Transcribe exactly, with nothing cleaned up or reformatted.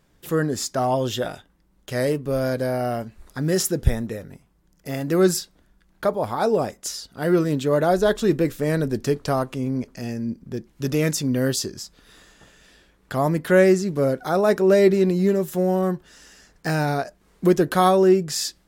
for nostalgia, okay? But uh, I missed the pandemic. And there was a couple of highlights I really enjoyed. I was actually a big fan of the TikToking and the, the dancing nurses. Call me crazy, but I like a lady in a uniform uh, with her colleagues